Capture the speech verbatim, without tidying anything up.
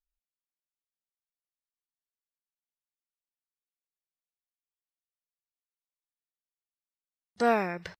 Verb.